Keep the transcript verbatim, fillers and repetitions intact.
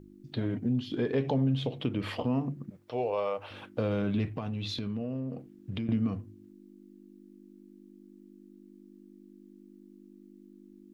de- une- est comme une sorte de frein pour euh, euh, l'épanouissement de l'humain.